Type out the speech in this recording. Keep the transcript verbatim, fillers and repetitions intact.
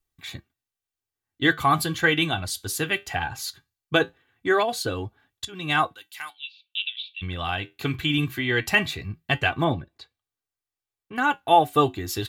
You're concentrating on a specific task, but you're also tuning out the countless other stimuli competing for your attention at that moment. Not all focus is